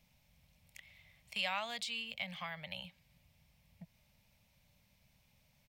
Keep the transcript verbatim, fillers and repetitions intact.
Theology and harmony.